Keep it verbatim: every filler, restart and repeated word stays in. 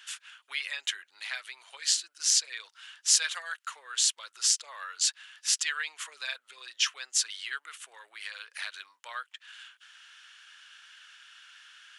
We entered, and having hoisted the sail, set our course by the stars, steering for that village whence a year before we had embarked.